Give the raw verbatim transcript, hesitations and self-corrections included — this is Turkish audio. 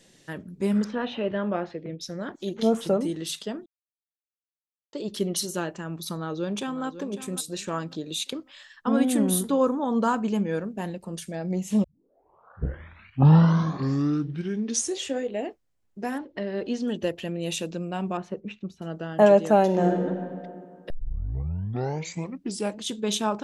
Yani benim mesela şeyden bahsedeyim sana. İlk Nasıl? ciddi ilişkim. De ikincisi zaten bu sana az önce anlattım. Üçüncüsü de şu anki ilişkim. Ama üçüncüsü Hmm. doğru mu onu daha bilemiyorum. Benle konuşmayan bir insan. Ee, Birincisi şöyle. Ben e, İzmir depremini yaşadığımdan bahsetmiştim sana daha önce Evet diye hatırlıyorum. aynen. Ondan sonra biz yaklaşık beş altı